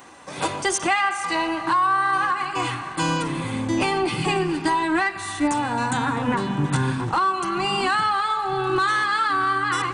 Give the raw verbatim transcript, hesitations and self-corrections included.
Just cast an eye in his direction. Oh, me, oh, my.